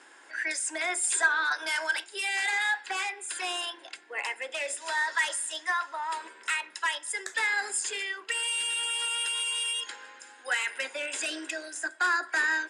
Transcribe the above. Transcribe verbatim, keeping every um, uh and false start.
Christmas song, I wanna get up and sing. Wherever there's love, I sing along and find some bells to ring. Wherever there's angels up above,